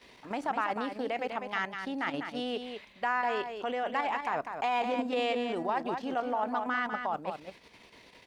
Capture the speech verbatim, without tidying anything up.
ไม่สบายนี่คือได้ไปทำงานที่ไหนที่ได้เขาเรียกว่าได้อากาศแบบแอร์เย็นๆหรือว่าอยู่ที่ร้อนๆมากๆมาก่อนไหม